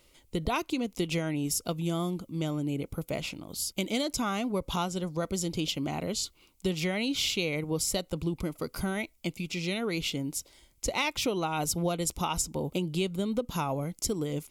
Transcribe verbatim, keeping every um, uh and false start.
that document the journeys of young melanated professionals. And in a time where positive representation matters, the journeys shared will set the blueprint for current and future generations to actualize what is possible and give them the power to live